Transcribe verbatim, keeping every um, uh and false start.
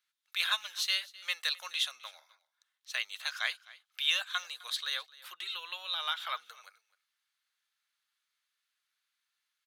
बिहा मोनसे mental condition दङ जायनि थाखाय बियो आंनि गस्लायाव खुदै लल' लाला खालामदोंमोन।